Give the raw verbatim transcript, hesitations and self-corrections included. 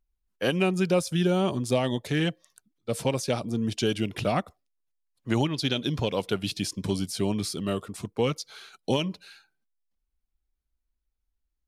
ändern sie das wieder und sagen, okay, davor das Jahr hatten sie nämlich Jadrian Clark. Wir holen uns wieder einen Import auf der wichtigsten Position des American Footballs und